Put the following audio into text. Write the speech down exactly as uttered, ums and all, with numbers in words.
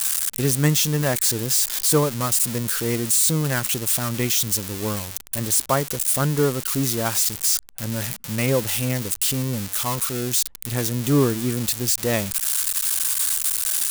It is mentioned in Exodus, so it must have been created soon after the foundations of the world. And despite the thunder of ecclesiastics and the mailed hand of king and conquerors, it has endured even to this day.